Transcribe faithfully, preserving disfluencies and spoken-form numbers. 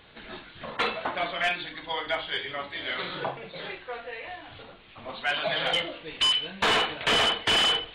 Dat zijn mensen voor ik dat ze in dat in.